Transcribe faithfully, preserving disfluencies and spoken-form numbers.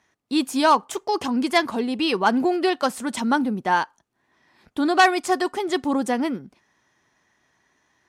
이 지역 축구 경기장 건립이 완공될 것으로 전망됩니다. 도노반 리차드 퀸즈 보로장은